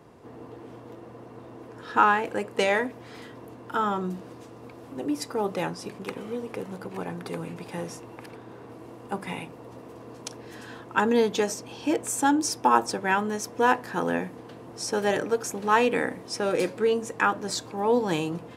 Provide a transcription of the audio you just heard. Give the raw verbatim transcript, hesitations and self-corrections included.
high, like there. Um, let me scroll down so you can get a really good look at what I'm doing, because, okay, I'm going to just hit some spots around this black color so that it looks lighter, so it brings out the scrolling